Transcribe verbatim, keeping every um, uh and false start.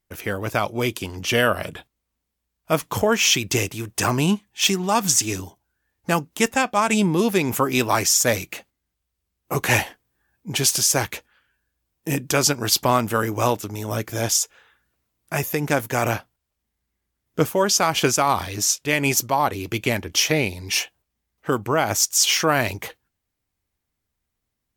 of here without waking Jared. Of course she did, you dummy. She loves you. Now get that body moving for Eli's sake. Okay, just a sec. It doesn't respond very well to me like this. I think I've gotta... Before Sasha's eyes, Danny's body began to change. Her breasts shrank.